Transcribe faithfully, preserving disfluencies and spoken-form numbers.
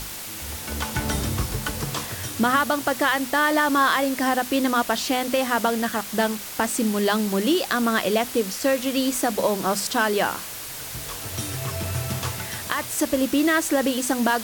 Mahabang pagkaantala, maaaring kaharapin ng mga pasyente habang nakakdang pasimulang muli ang mga elective surgery sa buong Australia. At sa Pilipinas, labing isang bago